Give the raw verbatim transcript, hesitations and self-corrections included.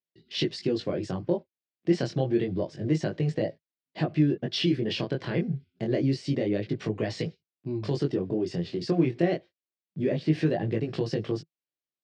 ship skills, for example. These are small building blocks, and these are things that help you achieve in a shorter time and let you see that you're actually progressing mm. closer to your goal, essentially. So with that, you actually feel that I'm getting closer and closer